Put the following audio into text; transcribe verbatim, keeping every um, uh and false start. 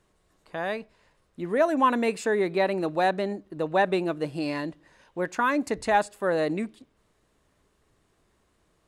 Okay? You really want to make sure you're getting the webbing, the webbing of the hand. We're trying to test for the nu